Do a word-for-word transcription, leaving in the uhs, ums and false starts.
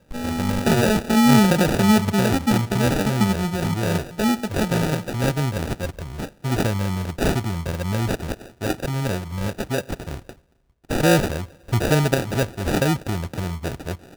Concerned about the rest of the safety in the coming winter,